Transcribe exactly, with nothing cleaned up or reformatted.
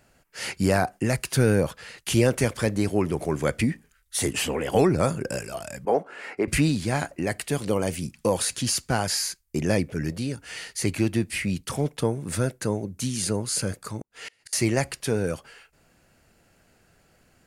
Il y a l'acteur qui interprète des rôles, donc on le voit plus. Ce sont les rôles, hein. Alors, bon. Et puis, il y a l'acteur dans la vie. Or, ce qui se passe, et là, il peut le dire, c'est que depuis trente ans, vingt ans, dix ans, cinq ans, c'est l'acteur